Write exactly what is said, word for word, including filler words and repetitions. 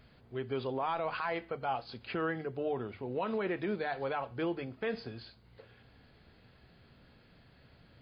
We, there's a lot of hype about securing the borders. Well, one way to do that without building fences